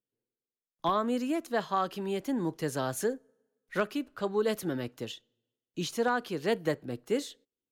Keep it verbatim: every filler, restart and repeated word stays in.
Amiriyet ve hakimiyetin muktezası, rakip kabul etmemektir, iştiraki reddetmektir,